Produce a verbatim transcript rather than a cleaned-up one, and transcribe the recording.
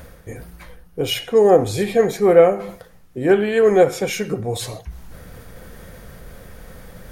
Acku am zik am tura, yal yiwen ɣef acu i ibuṣa.